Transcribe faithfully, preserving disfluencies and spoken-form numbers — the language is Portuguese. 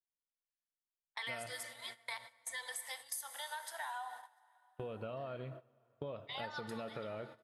Aliás, dois mil e dez ela esteve em Sobrenatural. Pô, da hora, hein? Pô, é, é Sobrenatural.